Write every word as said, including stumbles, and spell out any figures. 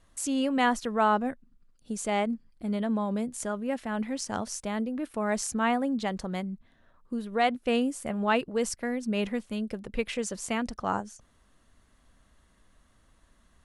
"See you, Master Robert," he said, and in a moment Sylvia found herself standing before a smiling gentleman, whose red face and white whiskers made her think of the pictures of Santa Claus.